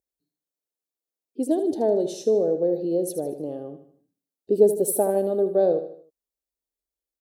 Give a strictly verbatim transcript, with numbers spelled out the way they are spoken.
He's not entirely sure where he is right now, because the sign on the road